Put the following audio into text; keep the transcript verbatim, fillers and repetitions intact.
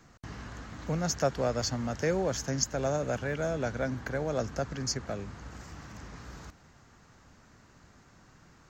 Una estàtua de Sant Mateu està instal·lada darrere la gran creu a l'altar principal.